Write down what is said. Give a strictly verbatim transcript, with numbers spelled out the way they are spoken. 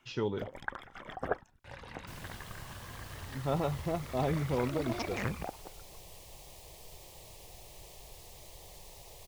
bir şey oluyor. Aynı ondan işte.